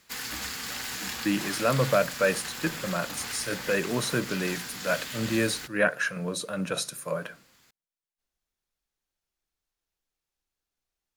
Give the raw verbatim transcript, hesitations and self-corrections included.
The Islamabad-based diplomats said they also believed that India's reaction was unjustified.